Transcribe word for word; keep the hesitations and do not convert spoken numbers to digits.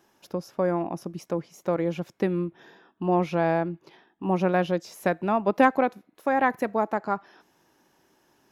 tą swoją osobistą historię, że w tym może, może leżeć sedno, bo ty akurat, twoja reakcja była taka,